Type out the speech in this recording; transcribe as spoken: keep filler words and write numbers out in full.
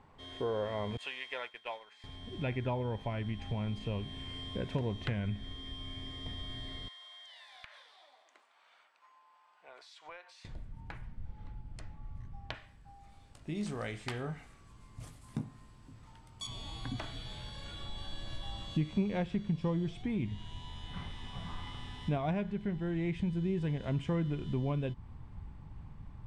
For um. So you get like a dollar. Like a dollar or five each one, so a total of ten. And a switch. These right here, you can actually control your speed. Now I have different variations of these. I'm showing the, the one that